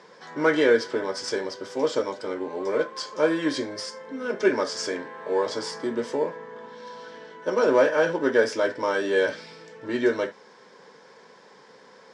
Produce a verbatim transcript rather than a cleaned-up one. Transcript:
My gear is pretty much the same as before, so I'm not gonna go over it. I'm using pretty much the same auras as I did before. And by the way, I hope you guys liked my uh, video and my